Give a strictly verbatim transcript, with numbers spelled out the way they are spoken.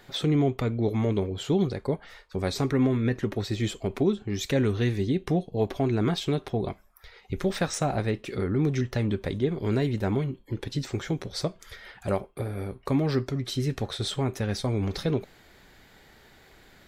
absolument pas gourmand en ressources, d'accord? On va simplement mettre le processus en pause jusqu'à le réveiller pour reprendre la main sur notre programme. Et pour faire ça avec euh, le module time de Pygame, on a évidemment une, une petite fonction pour ça. Alors, euh, comment je peux l'utiliser pour que ce soit intéressant à vous montrer? Donc,